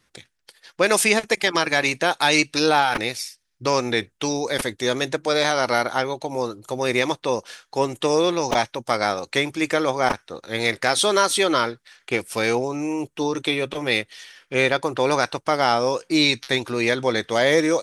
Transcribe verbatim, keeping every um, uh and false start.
Bueno, fíjate que Margarita, hay planes donde tú efectivamente puedes agarrar algo como, como diríamos todo, con todos los gastos pagados. ¿Qué implican los gastos? En el caso nacional, que fue un tour que yo tomé, era con todos los gastos pagados y te incluía el boleto aéreo